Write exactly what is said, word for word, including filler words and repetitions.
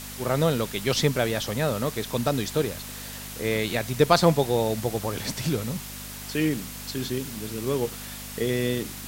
currando en lo que yo siempre había soñado, ¿no? Que es contando historias. Eh, y a ti te pasa un poco, un poco por el estilo, ¿no? Sí, sí, sí, desde luego. Eh,